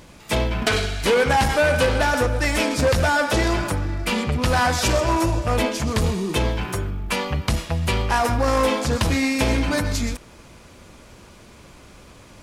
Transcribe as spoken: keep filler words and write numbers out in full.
When I've heard a lot of things about you, people are so untrue. I want to be with you.